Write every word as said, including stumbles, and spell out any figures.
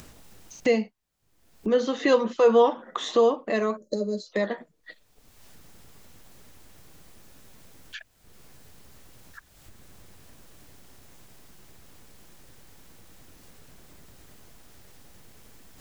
Sim. Mas o filme foi bom, gostou, era o que estava à espera.